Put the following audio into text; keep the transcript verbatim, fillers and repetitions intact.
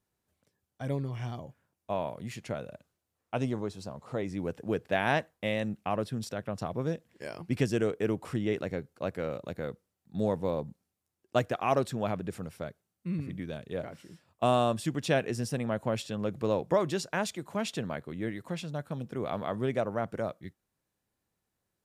I don't know how. Oh, you should try that. I think your voice would sound crazy with with that and auto-tune stacked on top of it. Yeah. Because it'll it'll create like a like a like a more of a like the auto-tune will have a different effect mm-hmm. if you do that. Yeah. Got you. Um, Super Chat isn't sending my question. Look below, bro. Just ask your question, Michael. Your your question's not coming through. I'm, I really got to wrap it up. You're